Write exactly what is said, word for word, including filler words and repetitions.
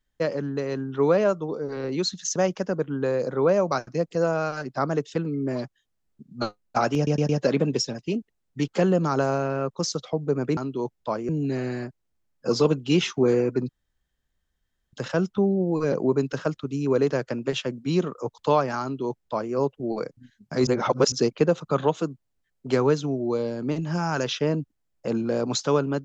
ال- الروايه ضو- يوسف السباعي كتب ال- الروايه، وبعدها كده اتعملت فيلم بعديها تقريبا بسنتين، بيتكلم على قصه حب ما بين عنده قطاعين، ضابط جيش وبنت خالته، وبنت خالته دي والدها كان باشا كبير اقطاعي عنده اقطاعيات وعايز ينجح بس زي كده، فكان رافض جوازه منها علشان المستوى المادي